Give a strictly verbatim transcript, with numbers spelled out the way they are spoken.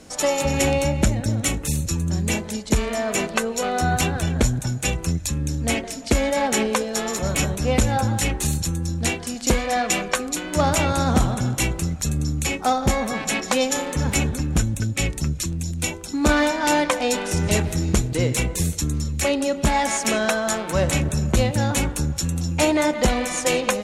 When you pass my way, yeah, and I don't say